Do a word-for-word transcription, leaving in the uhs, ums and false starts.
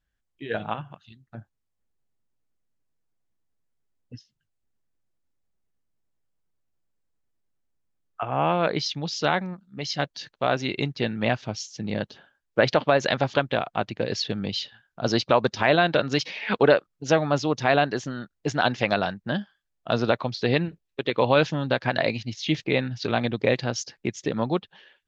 Ja, auf jeden Fall. Es- Ah, ich muss sagen, mich hat quasi Indien mehr fasziniert. Vielleicht auch, weil es einfach fremdartiger ist für mich. Also ich glaube, Thailand an sich, oder sagen wir mal so, Thailand ist ein, ist ein Anfängerland, ne? Also da kommst du hin, wird dir geholfen, da kann eigentlich nichts schiefgehen. Solange du Geld hast, geht's dir immer gut.